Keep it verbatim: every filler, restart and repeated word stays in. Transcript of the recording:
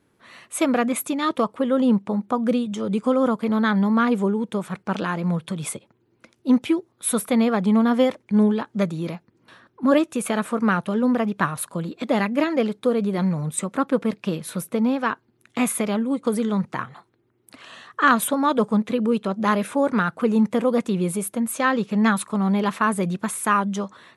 Sembra destinato a quell'Olimpo un po' grigio di coloro che non hanno mai voluto far parlare molto di sé. In più sosteneva di non aver nulla da dire. Moretti si era formato all'ombra di Pascoli ed era grande lettore di D'Annunzio proprio perché sosteneva essere a lui così lontano. Ha a suo modo contribuito a dare forma a quegli interrogativi esistenziali che nascono nella fase di passaggio